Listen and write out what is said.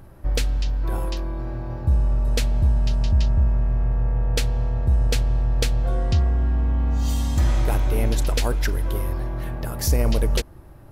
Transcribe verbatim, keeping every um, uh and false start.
Goddamn, it's the Archer again. Doc Sam with a